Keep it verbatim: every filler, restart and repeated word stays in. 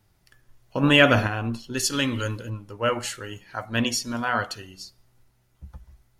On the other hand, Little England and the Welshry have many similarities.